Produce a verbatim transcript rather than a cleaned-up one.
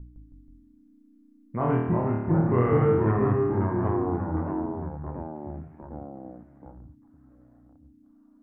Non mais, non, mais coupe, euh, c'est un...